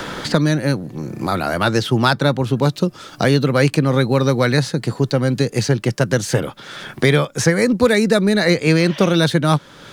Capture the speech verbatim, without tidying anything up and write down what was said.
También, eh, bueno, además de Sumatra, por supuesto, hay otro país que no recuerdo cuál es, que justamente es el que está tercero. Pero se ven por ahí también eventos relacionados